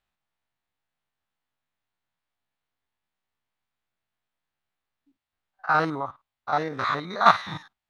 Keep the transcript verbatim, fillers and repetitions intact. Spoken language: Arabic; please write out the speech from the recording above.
أيوه، أيوه دي حقيقة.